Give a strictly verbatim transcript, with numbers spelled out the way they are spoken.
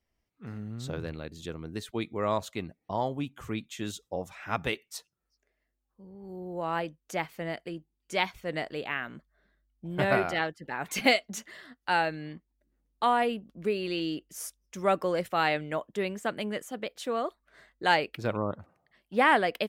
Mm. So then, ladies and gentlemen, this week we're asking, are we creatures of habit? Oh, I definitely, definitely am. No doubt about it. Um, I really struggle if I am not doing something that's habitual. Like, is that right? Yeah, like if